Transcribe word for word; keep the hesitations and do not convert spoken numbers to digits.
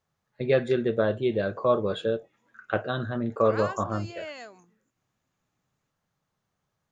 اگر جلد بعدی در کار باشد قطعا همین کار را خواهم کرد.